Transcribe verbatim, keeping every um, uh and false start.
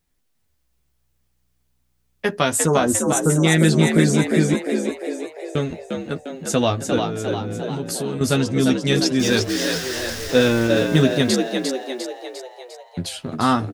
Epá, sei lá, isso para mim é a mesma coisa que, então, sei lá, sei lá, sei lá, uma pessoa nos anos de mil e quinhentos dizer, uh, mil e quinhentos, ah,